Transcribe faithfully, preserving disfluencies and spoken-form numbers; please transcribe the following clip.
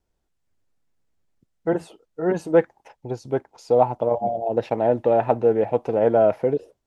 ريسبكت ريسبكت الصراحة، طبعا علشان عيلته، أي حد بيحط العيلة فيرست.